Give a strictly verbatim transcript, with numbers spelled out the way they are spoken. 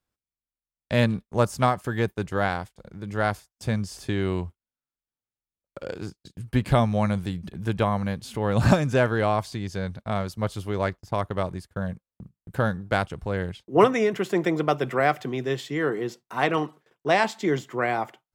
And let's not forget the draft. The draft tends to uh, become one of the the dominant storylines every offseason, uh, as much as we like to talk about these current current batch of players. One of the interesting things about the draft to me this year is I don't last year's draft